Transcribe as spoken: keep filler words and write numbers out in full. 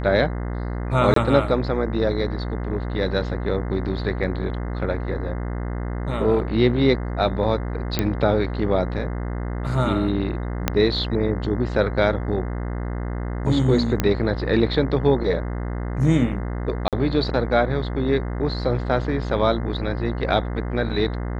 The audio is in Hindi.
हटाया हाँ और हाँ इतना हाँ कम समय दिया गया जिसको प्रूफ किया जा सके और कोई दूसरे कैंडिडेट को खड़ा किया जाए। तो हाँ ये भी एक आ, बहुत चिंता की बात है हाँ। कि देश में जो भी सरकार हो हम्म उसको इस पे हम्म देखना चाहिए। इलेक्शन तो हो गया, हम्म तो अभी जो सरकार है उसको ये उस संस्था से ये सवाल पूछना चाहिए कि आप इतना लेट